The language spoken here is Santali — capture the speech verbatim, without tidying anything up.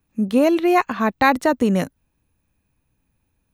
ᱜᱮᱞ ᱨᱮᱭᱟᱜ ᱦᱟᱴᱟᱬᱪᱟ ᱛᱤᱱᱟᱹᱜ